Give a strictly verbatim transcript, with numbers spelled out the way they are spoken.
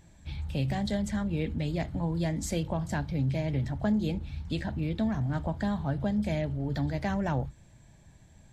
期間將參與美日澳印四國集團嘅聯合軍演，以及與東南亞國家海軍嘅互動嘅交流。